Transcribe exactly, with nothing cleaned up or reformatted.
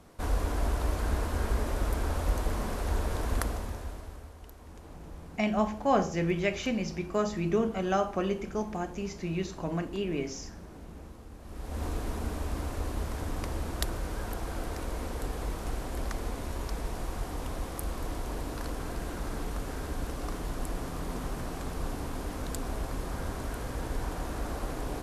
And of course the rejection is because we don't allow political parties to use common areas.